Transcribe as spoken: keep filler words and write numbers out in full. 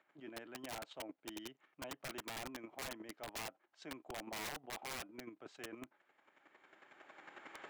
อยู่ในระยะสองปีในปริมาณหนึ่งร้อยเมกะวัตต์ซึ่งกว่าเมาบ่ฮอด หนึ่งเปอร์เซ็นต์